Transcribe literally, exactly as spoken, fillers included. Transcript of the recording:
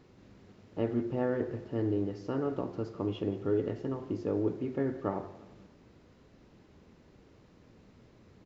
every parent attending their son or daughter's commissioning parade as an officer would be very proud